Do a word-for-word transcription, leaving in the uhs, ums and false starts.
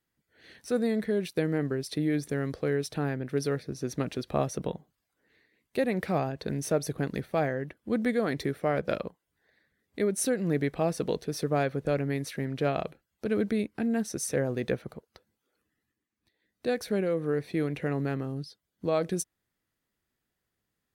So they encouraged their members to use their employer's time and resources as much as possible. Getting caught and subsequently fired would be going too far, though. It would certainly be possible to survive without a mainstream job, but it would be unnecessarily difficult. Dex read over a few internal memos, logged his